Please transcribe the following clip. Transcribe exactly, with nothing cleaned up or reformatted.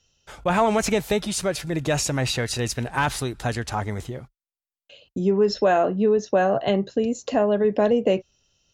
Well, Helen, once again, thank you so much for being a guest on my show today. It's been an absolute pleasure talking with you. You as well. You as well. And please tell everybody they